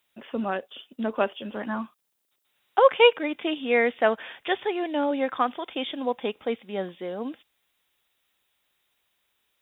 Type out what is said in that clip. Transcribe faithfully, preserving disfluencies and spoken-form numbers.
so much. No questions right now. Okay, great to hear. So just so you know, your consultation will take place via Zoom.